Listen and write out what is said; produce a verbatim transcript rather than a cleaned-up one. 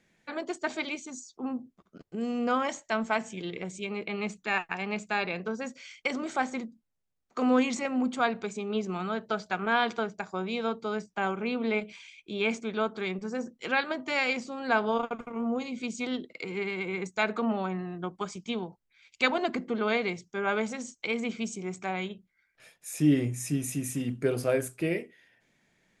Realmente estar feliz es un, no es tan fácil así en, en esta, en esta área. Entonces es muy fácil como irse mucho al pesimismo, ¿no? De todo está mal, todo está jodido, todo está horrible y esto y lo otro. Y entonces realmente es un labor muy difícil eh, estar como en lo positivo. Qué bueno que tú lo eres, pero a veces es difícil estar ahí. Sí, sí, sí, sí, pero ¿sabes qué?